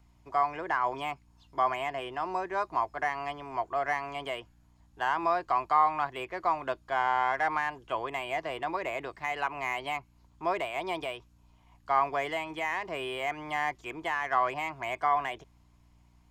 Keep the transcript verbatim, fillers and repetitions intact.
con lứa đầu nha. Bò mẹ thì nó mới rớt một cái răng, một đôi răng nha chị. Đã mới còn con thôi. Thì cái con đực uh, Raman trụi này á, thì nó mới đẻ được hai mươi lăm ngày nha. Mới đẻ nha chị. Còn quầy Lan giá thì em uh, kiểm tra rồi ha. Mẹ con này